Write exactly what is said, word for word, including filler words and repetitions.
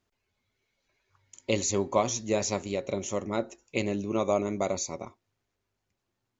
El seu cos ja s'havia transformat en el d'una dona embarassada.